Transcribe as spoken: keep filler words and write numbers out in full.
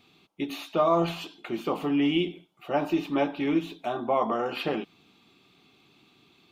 It stars Christopher Lee, Francis Matthews and Barbara Shelley.